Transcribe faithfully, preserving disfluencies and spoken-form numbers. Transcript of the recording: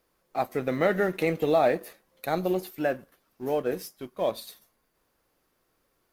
After the murder came to light, Candless fled Rhodes to Kos.